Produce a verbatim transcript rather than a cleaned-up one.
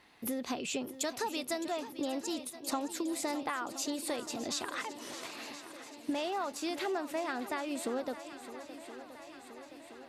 资培训，就特别针对年纪从出生到七岁以前的小孩。没有，其实他们非常在意所谓的